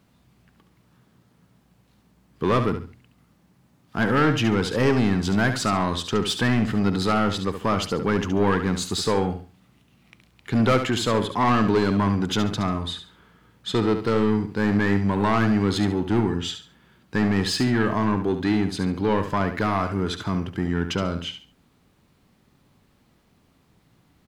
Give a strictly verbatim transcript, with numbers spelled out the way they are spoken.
Beloved, I urge you as aliens and exiles to abstain from the desires of the flesh that wage war against the soul. Conduct yourselves honorably among the Gentiles, so that though they may malign you as evildoers, they may see your honorable deeds and glorify God who has come to be your judge.